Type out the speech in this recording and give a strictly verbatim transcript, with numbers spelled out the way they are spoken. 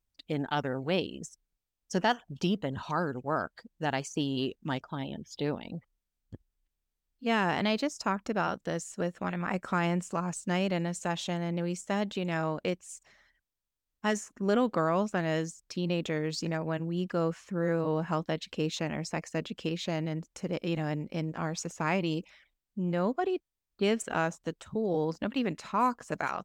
in other ways. So that's deep and hard work that I see my clients doing. Yeah. And I just talked about this with one of my clients last night in a session. And we said, you know, it's as little girls and as teenagers, you know, when we go through health education or sex education and today, you know, in, in our society, nobody gives us the tools. Nobody even talks about